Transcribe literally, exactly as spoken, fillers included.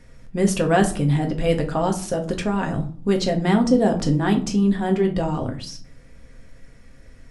Mister Ruskin had to pay the costs of the trial, which had mounted up to nineteen hundred dollars.